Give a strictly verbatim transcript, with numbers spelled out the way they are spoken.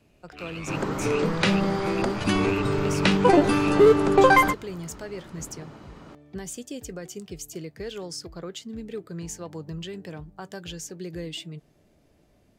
Актуализировать. Сцепление с поверхностью. Носите эти ботинки в стиле casual с укороченными брюками и свободным джемпером, а также с облегающими